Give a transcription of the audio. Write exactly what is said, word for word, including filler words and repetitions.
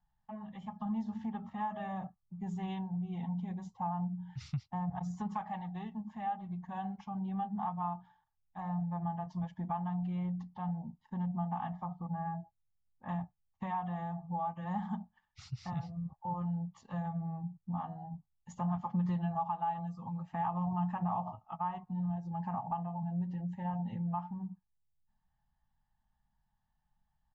Ich habe noch nie so viele Pferde gesehen wie in Kirgisistan. ähm, also es sind zwar keine wilden Pferde, die können schon jemanden, aber ähm, wenn man da zum Beispiel wandern geht, dann findet man da einfach so eine äh, Pferdehorde ähm, und ähm, man ist dann einfach mit denen auch alleine so ungefähr. Aber man kann da auch reiten, also man kann auch Wanderungen mit den Pferden eben machen.